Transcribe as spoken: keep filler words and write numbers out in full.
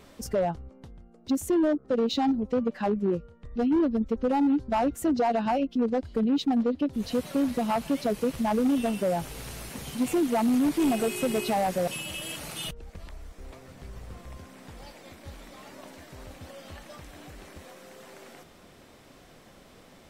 गया, जिससे लोग परेशान होते दिखाई दिए। वहीं अवंतीपुरा में बाइक से जा रहा एक युवक गणेश मंदिर के पीछे तेज बहाव के चलते नाले में बह गया, जिसे ग्रामीणों की मदद से बचाया गया।